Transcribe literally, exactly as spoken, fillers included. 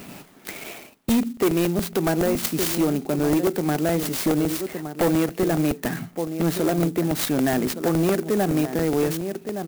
Y tenemos tomar la decisión, y cuando digo tomar la decisión es ponerte la meta, no es solamente emocional, es ponerte la meta de voy a